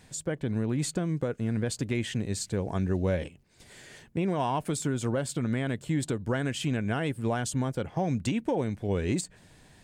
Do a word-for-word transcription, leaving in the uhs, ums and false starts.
suspect and released him, but the investigation is still underway. Meanwhile, officers arrested a man accused of brandishing a knife last month at Home Depot employees.